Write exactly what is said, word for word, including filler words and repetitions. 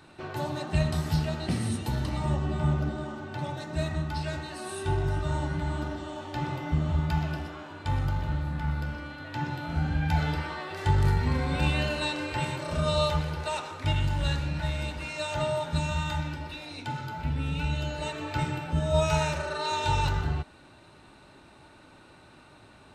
Come te non c'è nessuno, come te non c'è nessuno. Millenni in rotta, millenni dialoganti, millenni in guerra.